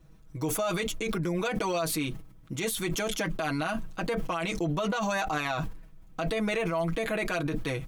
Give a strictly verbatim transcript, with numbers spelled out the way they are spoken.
ਗੁਫਾ ਵਿੱਚ ਇੱਕ ਡੂੰਘਾ ਟੋਆ ਸੀ ਜਿਸ ਵਿੱਚੋਂ ਚੱਟਾਨਾਂ ਅਤੇ ਪਾਣੀ ਉਬਲਦਾ ਹੋਇਆ ਆਇਆ ਅਤੇ ਮੇਰੇ ਰੌਂਗਟੇ ਖੜੇ ਕਰ ਦਿੱਤੇ।